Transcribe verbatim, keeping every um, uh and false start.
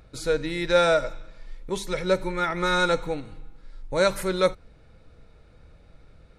سديدا يصلح لكم أعمالكم ويغفر لكم